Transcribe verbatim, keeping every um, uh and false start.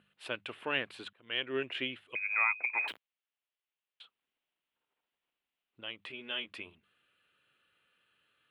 sent to France as Commander-in-Chief of nineteen nineteen.